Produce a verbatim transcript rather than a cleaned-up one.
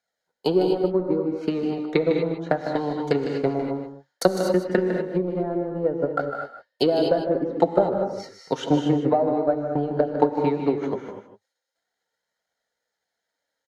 И пробудился к первому часу третьему. Сестра Юлиана резок. Я даже испугалась, уж не призвал ли во сне Господь ее душу.